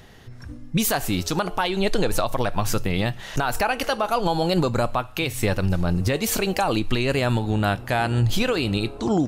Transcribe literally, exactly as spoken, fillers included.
Bisa sih, cuman payungnya itu nggak bisa overlap maksudnya ya. Nah, sekarang kita bakal ngomongin beberapa case ya teman-teman. Jadi seringkali player yang menggunakan hero ini itu lupa